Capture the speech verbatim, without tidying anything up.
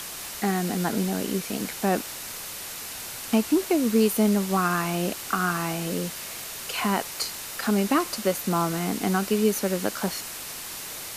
um, and let me know what you think. But I think the reason why I kept coming back to this moment, and I'll give you sort of the cliff